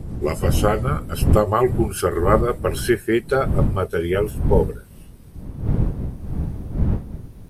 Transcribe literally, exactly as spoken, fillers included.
La façana està mal conservada per ser feta amb materials pobres.